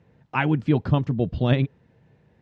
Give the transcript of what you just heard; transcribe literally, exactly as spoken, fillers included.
I would feel comfortable playing